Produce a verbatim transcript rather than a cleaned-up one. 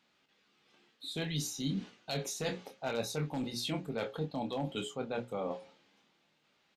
Celui-ci accepte à la seule condition que la prétendante soit d'accord.